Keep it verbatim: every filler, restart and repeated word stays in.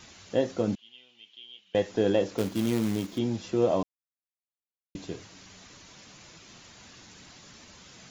Let's continue making it better. Let's continue making sure our future.